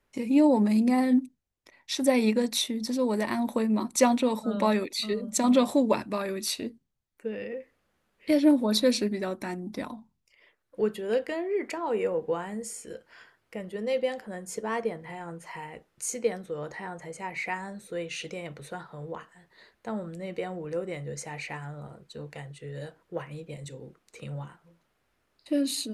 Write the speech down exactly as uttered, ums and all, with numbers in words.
对，因为我们应该是在一个区，就是我在安徽嘛，江浙沪包嗯邮区，嗯嗯，江浙沪皖包邮区，对，夜生活确实比较单调。我觉得跟日照也有关系，感觉那边可能七八点太阳才七点左右太阳才下山，所以十点也不算很晚。但我们那边五六点就下山了，就感觉晚一点就挺晚了。确实，